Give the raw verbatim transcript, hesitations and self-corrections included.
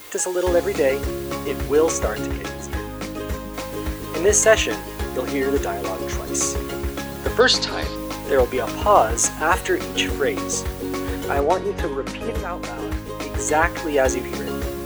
Practice a little every day, it will start to get easier. In this session, you'll hear the dialogue twice. The first time, there will be a pause after each phrase. I want you to repeat it out loud exactly as you hear it.